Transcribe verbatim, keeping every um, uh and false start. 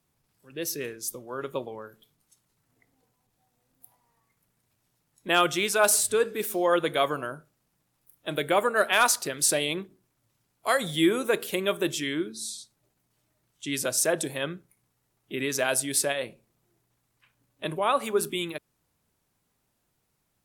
For this is the word of the Lord. Now Jesus stood before the governor, and the governor asked him, saying, Are you the king of the Jews? Jesus said to him, It is as you say. And while he was being